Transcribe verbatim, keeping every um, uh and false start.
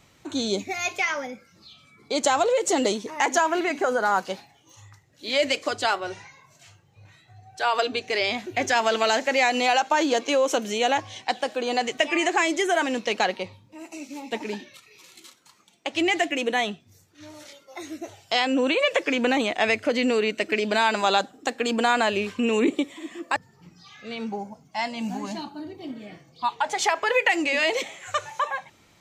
की है चावल, ये चावल बेचन रही है। चावल देखो जरा आके, ये देखो चावल चावल बिक रहे हैं। ये चावल वाला करियाने वाला भाई है ते वो सब्जी वाला। तकड़ी इन्हां दी तकड़ी दिखाई जी जरा मैनू ते करके तकड़ी। ए किन्ने तकड़ी बनाई? ए नूरी ने तकड़ी बनाई है। ए वेखो जी नूरी तकड़ी बनाने वाला, तकड़ी बनाने वाली नूरी। नींबू, ए नींबू है। हाँ अच्छा छापर भी टंगे हुए